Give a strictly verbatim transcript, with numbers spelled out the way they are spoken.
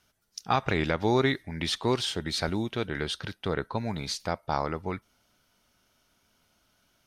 Apre i lavori un discorso di saluto dello scrittore comunista Paolo Volpini.